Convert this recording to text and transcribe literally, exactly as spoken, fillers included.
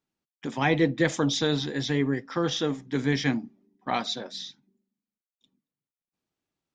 Divided differences is a recursive division process.